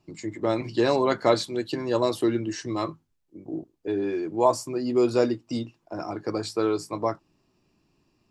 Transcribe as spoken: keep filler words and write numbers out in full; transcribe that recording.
Çünkü ben genel olarak karşımdakinin yalan söylediğini düşünmem. Bu, e, bu aslında iyi bir özellik değil. Yani arkadaşlar arasında bak